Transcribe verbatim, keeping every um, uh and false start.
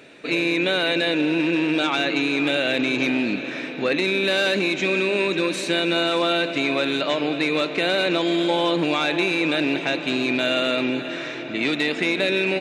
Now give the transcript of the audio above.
إيمانا مع إيمانهم ولله جنود السماوات والأرض وكان الله عليما حكيما ليدخل الم